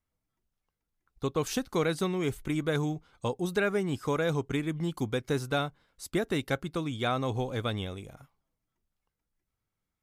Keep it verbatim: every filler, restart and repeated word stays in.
Toto všetko rezonuje v príbehu o uzdravení chorého pri rybníku Betesda z piatej kapitoly Jánovho evanjelia.